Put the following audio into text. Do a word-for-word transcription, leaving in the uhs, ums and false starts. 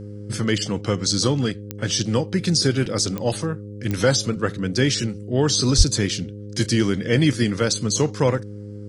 Informational purposes only, and should not be considered as an offer, investment recommendation, or solicitation to deal in any of the investments or products